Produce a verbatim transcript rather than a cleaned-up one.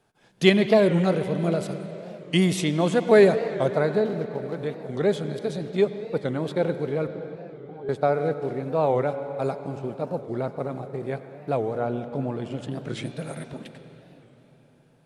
Tiene que haber una reforma a la salud. Y si no se puede, a través del, del Congreso, en este sentido, pues tenemos que recurrir al estar recurriendo ahora a la consulta popular para materia laboral, como lo hizo el señor presidente de la República.